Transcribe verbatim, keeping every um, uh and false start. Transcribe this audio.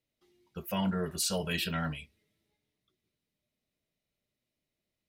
the founder of the Salvation Army.